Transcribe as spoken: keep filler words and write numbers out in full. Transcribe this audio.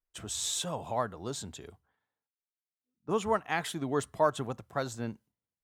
which was so hard to listen to, those weren't actually the worst parts of what the president